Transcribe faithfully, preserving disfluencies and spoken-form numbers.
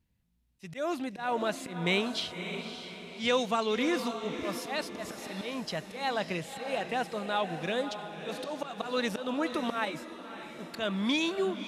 Se Deus me dá uma semente e eu valorizo o processo dessa semente até ela crescer, até ela se tornar algo grande, eu estou valorizando muito mais o caminho